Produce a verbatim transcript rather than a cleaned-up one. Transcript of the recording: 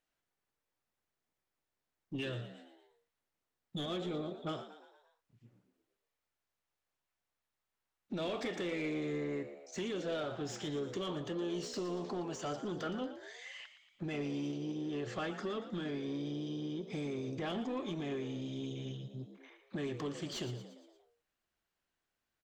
Ya. No, yo, no. No, que te, sí, o sea, pues que yo últimamente me he visto, como me estabas preguntando, me vi eh, Fight Club, me vi eh, Django y me vi, me vi Pulp Fiction.